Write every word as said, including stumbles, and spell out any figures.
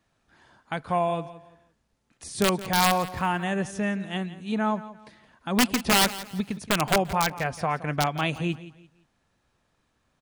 I called SoCal Con Edison, and, you know, we could talk, we could spend a whole podcast talking about my hate